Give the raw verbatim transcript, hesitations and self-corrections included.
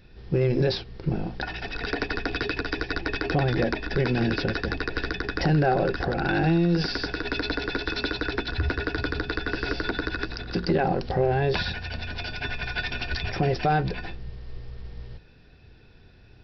We need this, well, probably got three minutes right there. ten dollar prize. fifty dollar prize. twenty-five